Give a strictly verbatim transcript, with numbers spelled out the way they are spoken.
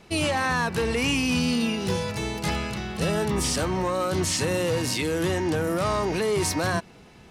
I believe. Then someone says you're in the wrong place, my